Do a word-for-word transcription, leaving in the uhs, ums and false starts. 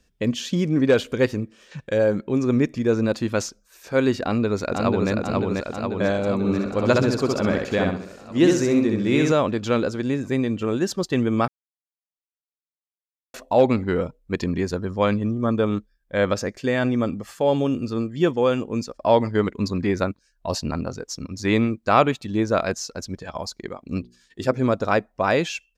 entschieden widersprechen. Äh, unsere Mitglieder sind natürlich was völlig anderes als Abonnenten. Als Abonnent, als Abonnent, als Abonnent. Ähm, und lass mich das kurz einmal erklären. Wir sehen den Leser und den Journalismus, also wir sehen den Journalismus, den wir machen, auf Augenhöhe mit dem Leser. Wir wollen hier niemandem äh, was erklären, niemanden bevormunden, sondern wir wollen uns auf Augenhöhe mit unseren Lesern auseinandersetzen und sehen dadurch die Leser als, als Mitherausgeber. Und ich habe hier mal drei Beispiele